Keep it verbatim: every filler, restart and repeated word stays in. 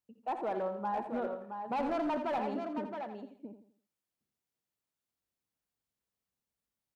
casualón, más, no, más, más normal para más mí. normal para mí.